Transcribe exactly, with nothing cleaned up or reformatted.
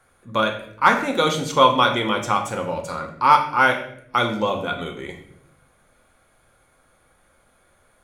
But I think Ocean's twelve might be in my top ten of all time. I I, I love that movie.